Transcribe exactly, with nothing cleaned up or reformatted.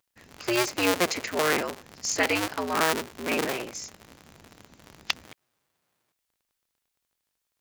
Please view the tutorial, Setting Alarm Relays.